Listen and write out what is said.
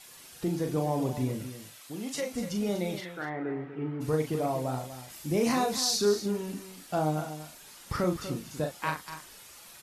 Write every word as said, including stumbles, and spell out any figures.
things that go on with D N A. When you take the D N A strand and, and you break it all out, they have certain uh, proteins that act